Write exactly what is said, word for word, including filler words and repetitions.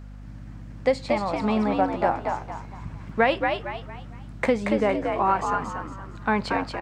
This channel is mainly about the dogs. Right? Right? Because you guys are awesome, aren't you?